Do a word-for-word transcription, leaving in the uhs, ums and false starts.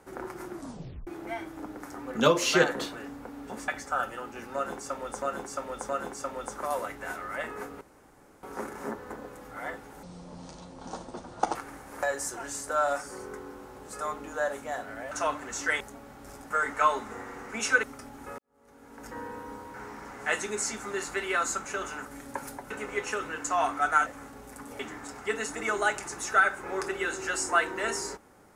No shit. Next time, you don't just run in someone's fun and someone's fun and someone's car like that, alright? Alright? Guys, so just, uh, just don't do that again, alright? Talking to strangers, very gullible. Be sure to... As you can see from this video, some children... Give your children a talk on how... Give this video a like and subscribe for more videos just like this.